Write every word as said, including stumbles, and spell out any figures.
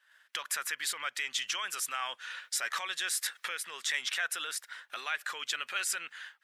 Doctor Tshepiso Matenji joins us now, psychologist, personal change catalyst, a life coach, and a person